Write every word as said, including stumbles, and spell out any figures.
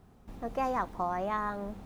แล้วแกอยากพอยัง